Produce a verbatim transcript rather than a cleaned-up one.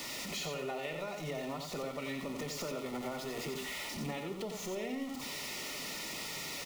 sobre la guerra, y además te lo voy a poner en contexto de lo que me acabas de decir. Naruto fue...